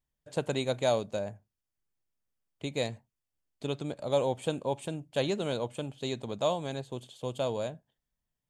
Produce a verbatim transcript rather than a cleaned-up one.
अच्छा तरीका क्या होता है। ठीक है। चलो तुम्हें अगर ऑप्शन ऑप्शन चाहिए, तुम्हें ऑप्शन चाहिए तो बताओ, मैंने सोच सोचा हुआ है।